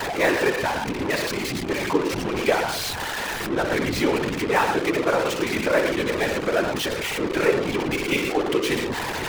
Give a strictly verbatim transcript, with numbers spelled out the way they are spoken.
che altrettanti gli assesi per il consumo di gas. La previsione di fine anno che ne verranno spesi tre milioni e mezzo per la luce, tre milioni e ottocento